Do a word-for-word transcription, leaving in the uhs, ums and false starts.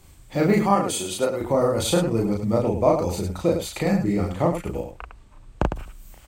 Heavy harnesses that require assembly with metal buckles and clips can be uncomfortable.